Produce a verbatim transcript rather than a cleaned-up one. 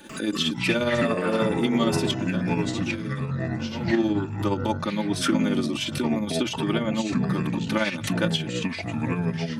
е, че тя а, има всички данни, много дълбока, много силна и разрушителна, но в същото време много краткотрайна, така че